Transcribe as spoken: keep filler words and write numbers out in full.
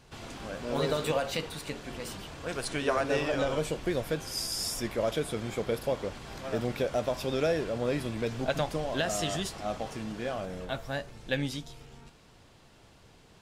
Ouais. On ouais. est dans du Ratchet, tout ce qui est de plus classique. Oui, parce qu'il y a la, la, euh... la vraie surprise en fait, c'est que Ratchet soit venu sur P S trois quoi. Voilà. Et donc à partir de là, à mon avis, ils ont dû mettre beaucoup Attends, de temps là, à, juste... à apporter l'univers. Et... Après, la musique.